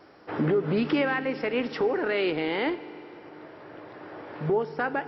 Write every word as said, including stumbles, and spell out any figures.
जो बीके वाले शरीर छोड़ रहे हैं वो सब